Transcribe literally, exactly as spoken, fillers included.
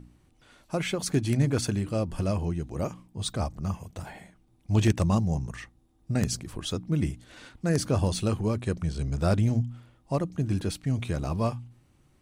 ہر شخص کے جینے کا سلیقہ بھلا ہو یا برا اس کا اپنا ہوتا ہے۔ مجھے تمام عمر نہ اس کی فرصت ملی نہ اس کا حوصلہ ہوا کہ اپنی ذمہ داریوں اور اپنی دلچسپیوں کے علاوہ